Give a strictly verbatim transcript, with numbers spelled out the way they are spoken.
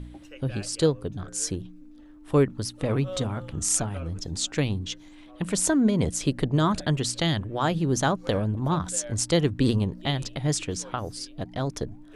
though he still could not see, for it was very dark and silent and strange, and for some minutes he could not understand why he was out there on the moss instead of being in Aunt Hester's house at Elton.